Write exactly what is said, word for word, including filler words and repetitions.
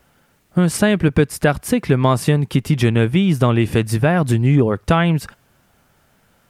Un simple petit article mentionne Kitty Genovese dans les faits divers du New York Times.